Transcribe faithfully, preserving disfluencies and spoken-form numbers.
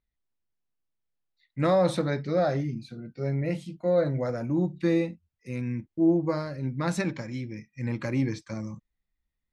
No, sobre todo ahí, sobre todo en México, en Guadalupe, en Cuba, en, más el Caribe, en el Caribe he estado.